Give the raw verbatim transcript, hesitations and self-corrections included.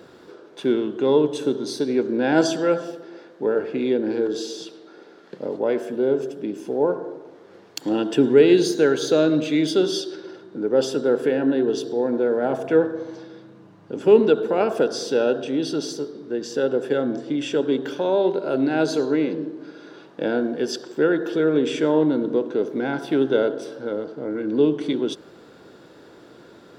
to go to the city of Nazareth, where he and his uh, wife lived before, uh, to raise their son Jesus, and the rest of their family was born thereafter, of whom the prophets said, Jesus, they said of him, he shall be called a Nazarene. And it's very clearly shown in the book of Matthew that, uh, or in Luke, he was